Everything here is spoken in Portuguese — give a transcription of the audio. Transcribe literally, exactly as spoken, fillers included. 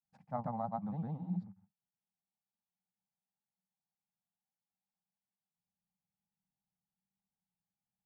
calcular também isso.